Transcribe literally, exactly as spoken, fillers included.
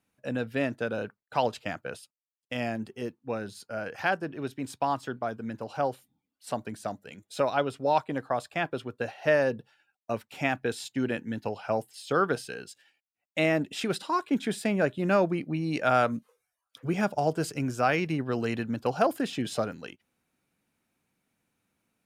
an event at a college campus, and it was uh, had that it was being sponsored by the mental health something something. So I was walking across campus with the head of campus student mental health services, and she was talking. She was saying, like, you know, we we um we have all this anxiety related mental health issues suddenly.